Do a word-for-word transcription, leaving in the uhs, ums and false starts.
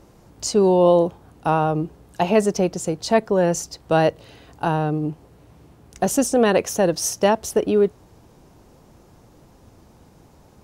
tool, um, I hesitate to say checklist, but um, a systematic set of steps that you would